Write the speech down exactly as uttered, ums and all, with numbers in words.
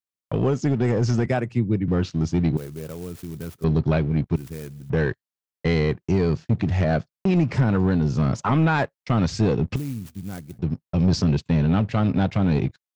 I want to see what they since they got to keep Whitney merciless anyway, man. I want to see what that's gonna look like when he put his head in the dirt, and if he could have any kind of renaissance. I'm not trying to sell it. Please do not get the, a misunderstanding. I'm trying not trying to